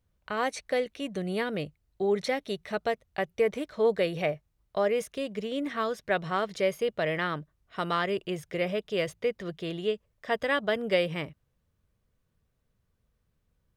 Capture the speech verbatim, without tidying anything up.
आज कल की दुनिया में, ऊर्जा की खपत अत्यधिक हो गई है, और इसके ग्रीनहाउस प्रभाव जैसे परिणाम, हमारे इस ग्रह के अस्तित्व के लिए, खतरा बन गए हैं.